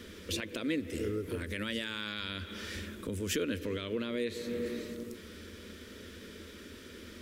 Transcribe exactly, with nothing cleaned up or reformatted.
Exactamente, para que no haya confusiones, porque alguna vez